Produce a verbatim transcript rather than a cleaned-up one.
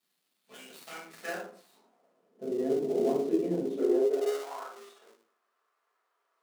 When the sun sets, and then we'll once again surrender our hearts